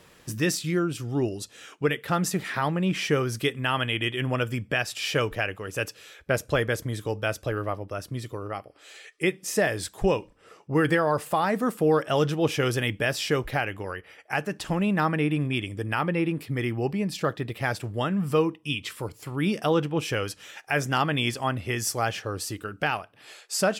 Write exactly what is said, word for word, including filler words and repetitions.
this year's rules when it comes to how many shows get nominated in one of the best show categories. That's best play, best musical, best play revival, best musical revival. It says, quote, where there are five or four eligible shows in a best show category, at the Tony nominating meeting, the nominating committee will be instructed to cast one vote each for three eligible shows as nominees on his slash her secret ballot. Such